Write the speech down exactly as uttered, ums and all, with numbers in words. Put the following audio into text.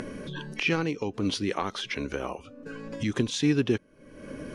Johnny opens the oxygen valve. You can see the difference.